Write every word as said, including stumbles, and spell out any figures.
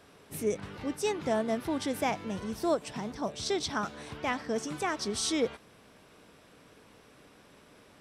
此不见得能复制在每一座传统市场，但核心价值是。